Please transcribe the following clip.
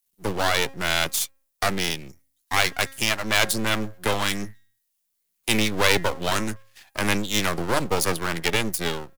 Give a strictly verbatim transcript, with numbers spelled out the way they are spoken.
the Wyatt match. I mean, I, I can't imagine them going any way but one. And then, you know, the Rumbles, as we're going to get into,